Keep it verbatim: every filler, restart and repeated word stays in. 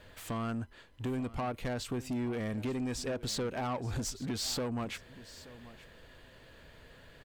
fun doing the podcast with you, and getting this episode out was just so much